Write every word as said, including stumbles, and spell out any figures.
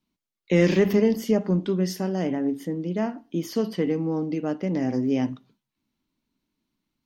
Erreferentzia puntu bezala erabiltzen dira izotz eremu handi baten erdian.